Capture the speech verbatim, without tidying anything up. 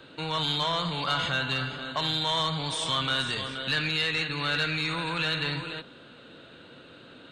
والله أحد الله الصمد لم يلد ولم يولد